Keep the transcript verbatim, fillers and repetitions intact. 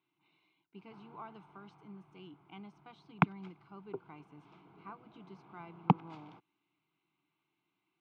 Because you are the first in the state, and especially during the COVID crisis, how would you describe your role?